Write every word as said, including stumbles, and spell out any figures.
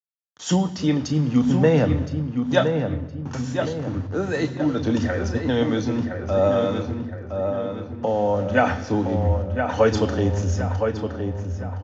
zu T M N T Mutant Mayhem. Ja, das ist echt gut. Das ist echt gut. Natürlich haben wir das mitnehmen müssen. Äh, äh, und ja, so in Kreuzworträtsel sind Kreuzworträtsel sind.